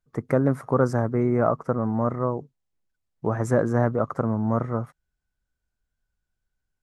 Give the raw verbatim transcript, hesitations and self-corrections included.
بتتكلم في كرة ذهبية اكتر من مرة، وحذاء ذهبي اكتر من مرة.